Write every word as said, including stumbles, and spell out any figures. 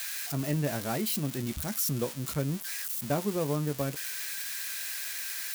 am Ende erreichen und in die Praxen locken können, darüber wollen wir bald